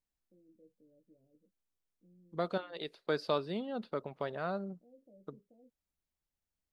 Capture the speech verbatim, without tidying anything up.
com pessoas viagem. Bacana. E tu foi sozinho ou tu foi acompanhado? Então, eu fui sozinha.